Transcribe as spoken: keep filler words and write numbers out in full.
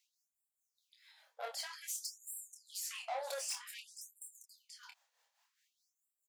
Until his the oldest